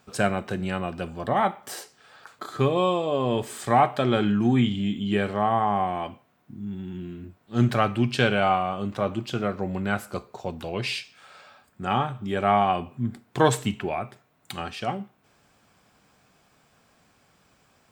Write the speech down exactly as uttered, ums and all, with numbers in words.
țeanătenian adevărat, că fratele lui era în traducerea, în traducerea românească codoș, da? Era prostituat, așa.